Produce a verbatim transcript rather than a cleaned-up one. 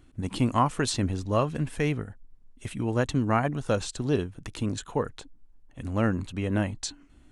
And the king offers him his love and favor if you will let him ride with us to live at the king's court and learn to be a knight.